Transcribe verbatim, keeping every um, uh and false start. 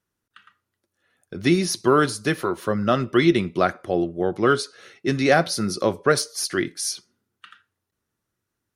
These birds differ from non-breeding blackpoll warblers in the absence of breast streaks.